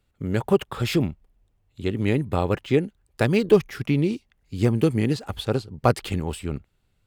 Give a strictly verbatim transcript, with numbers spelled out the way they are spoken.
مےٚ کھوٚت خشم ییٚلہ میٲنۍ باؤرچین تمی دۄہ چھٹی نیہ ییٚمہ دۄہ میٲنس افسرس بتہٕ کھیٚنہ اوس ین۔